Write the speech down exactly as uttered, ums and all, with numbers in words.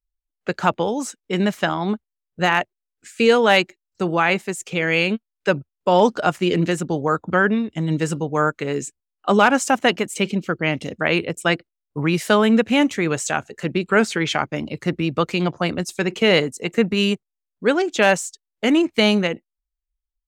the couples in the film that feel like the wife is carrying the bulk of the invisible work burden. And invisible work is a lot of stuff that gets taken for granted, right? It's like refilling the pantry with stuff. It could be grocery shopping. It could be booking appointments for the kids. It could be really just anything that